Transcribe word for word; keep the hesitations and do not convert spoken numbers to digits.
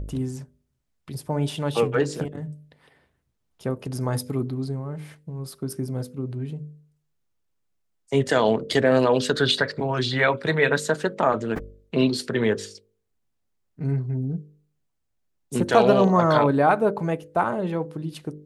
Certeza. Principalmente Pois notebook, é. né? Que é o que eles mais produzem, eu acho. Uma das coisas que eles mais produzem. Então, querendo ou não, o setor de tecnologia é o primeiro a ser afetado, né? Um dos primeiros. Uhum. Você tá dando Então, uma acaba. olhada como é que tá a geopolítica